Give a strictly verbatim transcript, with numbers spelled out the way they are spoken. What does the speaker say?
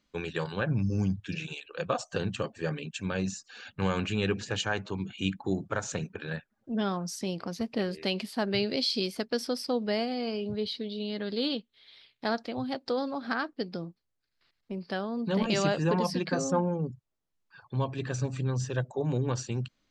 Um milhão não é muito dinheiro. É bastante, obviamente, mas não é um dinheiro pra você achar, ai, tô rico pra sempre, né? Não, sim, com certeza. Tem que saber investir. Se a pessoa souber investir o dinheiro ali, ela tem um retorno rápido. Então, Não tem, é, eu, se é fizer por uma isso que eu. aplicação, uma aplicação financeira comum, assim,